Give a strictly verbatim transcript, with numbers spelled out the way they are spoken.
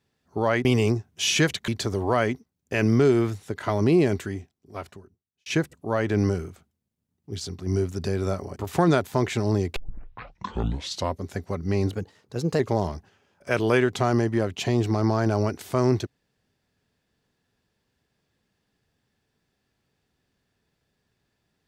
Right meaning shift key to the right and move the column E entry leftward. Shift right and move. We simply move the data that way. Perform that function only a stop and think what it means, but it doesn't take long. At a later time, maybe I've changed my mind. I want phone to